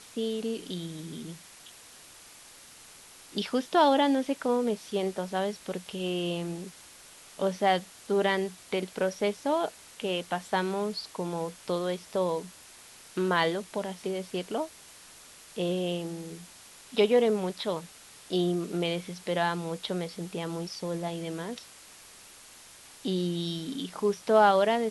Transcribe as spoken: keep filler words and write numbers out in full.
y, y justo ahora no sé cómo me siento, ¿sabes? Porque, mm, o sea, durante el proceso que pasamos como todo esto malo, por así decirlo, em, yo lloré mucho y me desesperaba mucho, me sentía muy sola y demás. Y justo ahora,